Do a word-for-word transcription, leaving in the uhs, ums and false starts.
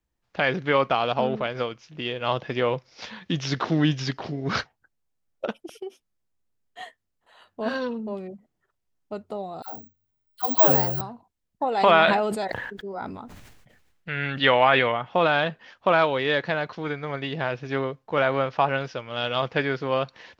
他也是被我打得毫无还手之力，然后他就一直哭一直哭。我我我懂啊。后来呢？后来你还有再哭完吗？嗯，有啊有啊。后来后来我爷爷看他哭的那么厉害，他就过来问发生什么了，然后他就说